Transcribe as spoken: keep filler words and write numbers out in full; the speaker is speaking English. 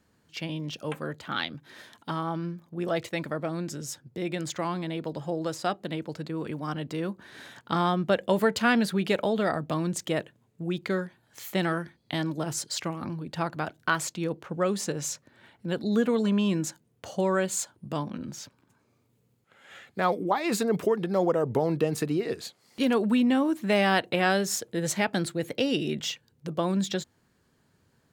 change over time. Um, we like to think of our bones as big and strong and able to hold us up and able to do what we want to do. Um, but over time, as we get older, our bones get weaker, thinner, and less strong. We talk about osteoporosis, and it literally means porous bones. Now, why is it important to know what our bone density is? You know, we know that as this happens with age, the bones just